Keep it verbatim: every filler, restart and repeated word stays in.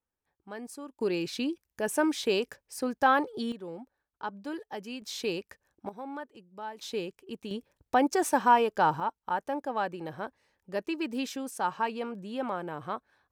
मन्सूर् कुरेशी, कसम् शेख्, सुल्तान् E Rome, Abdul अज़ीज़ शेख्, मोहम्मद् इक्बाल् शेख् इति पञ्च सहायकाः आतङ्कवादिनः गतिविधिषु साहाय्यं दीयमानाः